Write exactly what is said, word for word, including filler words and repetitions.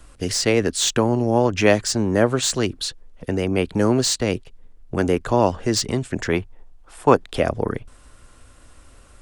They say that Stonewall Jackson never sleeps, and they make no mistake when they call his infantry foot cavalry.